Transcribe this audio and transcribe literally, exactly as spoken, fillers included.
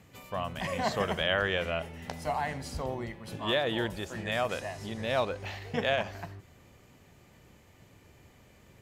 from any sort of area that... So I am solely responsible. Yeah, you just nailed it. You nailed it. Yeah.